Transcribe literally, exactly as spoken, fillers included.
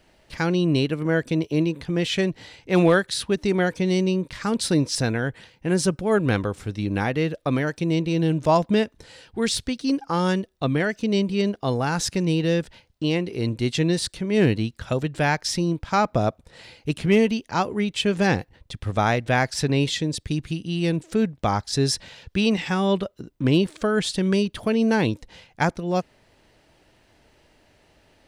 County Native American Indian Commission and works with the American Indian Counseling Center and is a board member for the United American Indian Involvement. We're speaking on American Indian, Alaska Native, and Indigenous Community COVID Vaccine Pop-Up, a community outreach event to provide vaccinations, P P E, and food boxes being held May first and May twenty-ninth at the